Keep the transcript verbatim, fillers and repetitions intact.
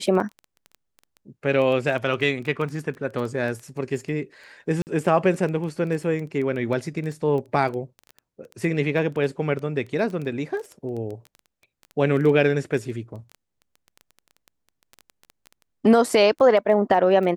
Hiroshima. Pero, o sea, pero ¿qué, ¿en qué consiste el plato? O sea, es porque es que es- estaba pensando justo en eso, en que, bueno, igual si tienes todo pago, ¿significa que puedes comer donde quieras, donde elijas? ¿O, o en un lugar en específico? No sé, podría preguntar, obviamente.